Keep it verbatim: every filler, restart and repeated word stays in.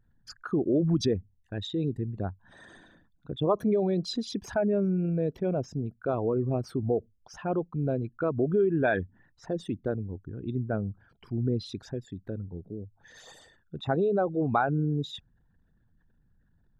스크 오부제가 시행이 됩니다. 그러니까 저 같은 경우에는 칠십사 년에 태어났으니까 월, 화, 수, 목, 사로 끝나니까 목요일 날 살 수 있다는 거고요. 일 인당 두 매씩 살 수 있다는 거고 장애인하고 만